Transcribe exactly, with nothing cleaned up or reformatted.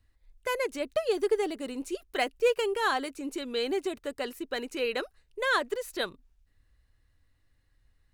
తన జట్టు ఎదుగుదల గురించి ప్రత్యేకంగా ఆలోచించే మేనేజర్తో కలిసి పనిచేయడం నా అదృష్టం.